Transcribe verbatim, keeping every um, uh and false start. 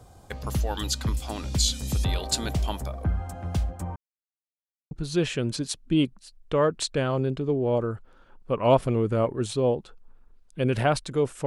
Performance components for the ultimate pump-out. Positions its beak darts down into the water, but often without result, and it has to go far.